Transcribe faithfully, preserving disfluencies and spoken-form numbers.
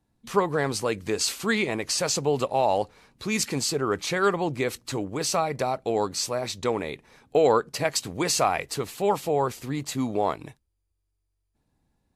Programs like this, free and accessible to all, please consider a charitable gift to wisci.org slash donate or text W I S I to four four three two one.